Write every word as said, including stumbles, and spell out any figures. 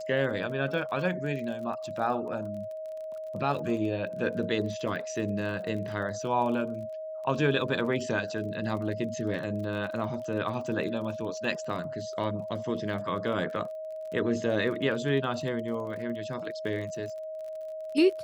scary. I mean, I don't, I don't really know much about um about the uh, the, the bin strikes in uh, in Paris. So I'll um I'll do a little bit of research and, and have a look into it, and uh, and I'll have to I'll have to let you know my thoughts next time because I'm unfortunately I've got to go. But it was uh, it, yeah, it was really nice hearing your hearing your travel experiences. You